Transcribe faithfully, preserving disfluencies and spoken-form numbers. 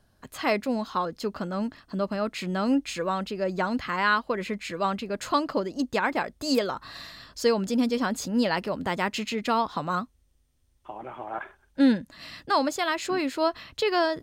菜种好，就可能很多朋友只能指望这个阳台啊，或者是指望这个窗口的一点点地了。所以我们今天就想请你来给我们大家支支招，好吗？好的，好的。嗯，那我们先来说一说这个